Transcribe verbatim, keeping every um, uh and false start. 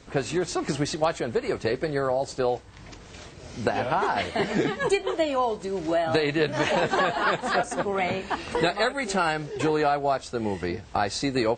Because you're still, because we see, watch you on videotape, and you're all still that yeah. high. Didn't they all do well? They did. That's great. Now, every time, Julie, I watch the movie, I see the opening.